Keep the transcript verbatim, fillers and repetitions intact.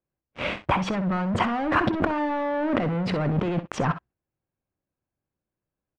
다시 한번 잘 확인해봐요 라는 조언이 되겠죠.